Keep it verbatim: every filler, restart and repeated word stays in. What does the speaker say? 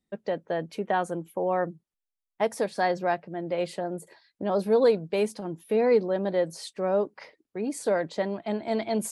looked at the two thousand four exercise recommendations, you know, it was really based on very limited stroke research, and and and, and